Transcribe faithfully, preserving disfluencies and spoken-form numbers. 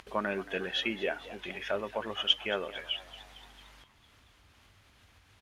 con el telesilla utilizado por los esquiadores.